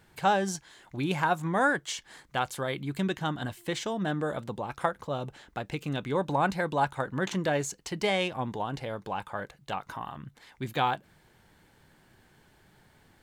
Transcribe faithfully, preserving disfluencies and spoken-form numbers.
Because we have merch. That's right. You can become an official member of the Blackheart Club by picking up your Blonde Hair Blackheart merchandise today on blonde hair blackheart dot com. We've got